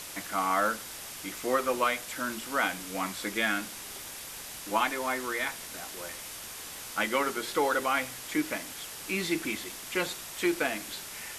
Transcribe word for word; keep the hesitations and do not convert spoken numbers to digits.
a car before the light turns red once again. Why do I react that way? I go to the store to buy two things. Easy peasy, just two things.